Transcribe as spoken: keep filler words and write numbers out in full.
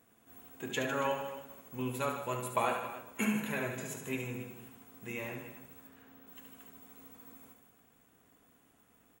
The general moves up one spot, kind of anticipating the end.